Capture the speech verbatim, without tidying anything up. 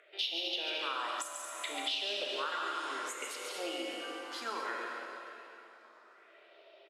Change our lives to ensure the water we use is clean, pure,